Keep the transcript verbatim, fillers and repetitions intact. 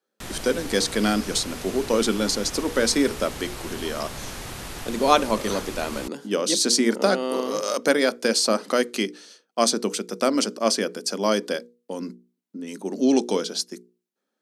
yhteyden keskenään, jossa ne puhuu toisillensa, ja sitten se rupeaa siirtää pikkuhiljaa. Ja niin kuin ad hocilla pitää mennä. Joo, siis se siirtää uh... periaatteessa kaikki asetukset ja tämmöiset asiat, että se laite on niin kuin ulkoisesti